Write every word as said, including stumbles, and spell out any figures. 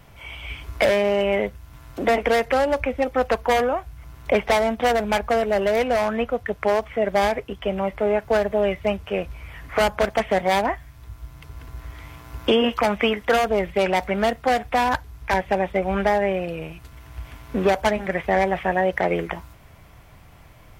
Eh, dentro de todo lo que es el protocolo, está dentro del marco de la ley. Lo único que puedo observar y que no estoy de acuerdo es en que fue a puerta cerrada y con filtro desde la primer puerta hasta la segunda de ya para ingresar a la sala de cabildo.